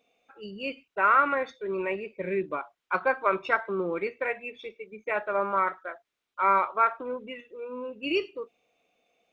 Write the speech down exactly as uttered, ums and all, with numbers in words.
и есть самое, что ни на есть рыба. А как вам Чак Норрис, родившийся десятого марта? А вас не, убеж... не удивит тут